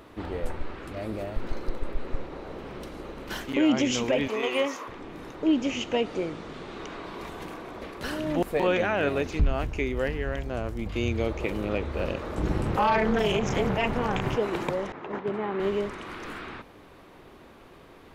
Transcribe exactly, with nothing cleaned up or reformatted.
Yeah, gang gang. Who you disrespecting, nigga? Who you disrespecting? Boy, boy, I gotta let you know I kill you right here, right now. If you think you gonna kill me like that. Alright, man, it's, it's back on. Kill me, bro. Let's get down, nigga.